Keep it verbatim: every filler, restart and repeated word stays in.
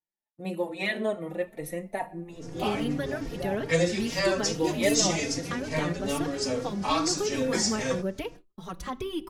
Mi gobierno no representa mi vida. কেইদিনমানৰ ভিতৰত And if you বিষটো count বাঢ়ি what we আহিব see is if you আৰু count তাৰ the পাছত numbers of সম্পূৰ্ণকৈ oxygen, নোহোৱা হোৱাৰ আগতে হঠাতে ই